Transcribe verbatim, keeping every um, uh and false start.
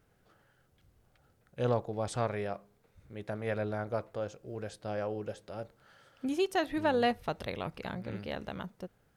elokuvasarja, mitä mielellään katsoisi uudestaan ja uudestaan. Niin sit sä oot hyvän mm. leffatrilogian kyllä mm. kieltämättä.